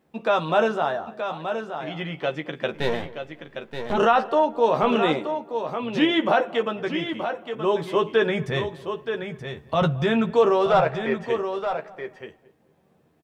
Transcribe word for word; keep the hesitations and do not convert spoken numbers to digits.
का मर्ज आया का मर्ज आया हिजरी का जिक्र करते हैं का जिक्र करते हैं रातों को हमने को हमने जी भर के बंदगी जी भर के लोग सोते नहीं थे लोग सोते नहीं थे और दिन को रोजा रखते दिन को रोजा रखते थे।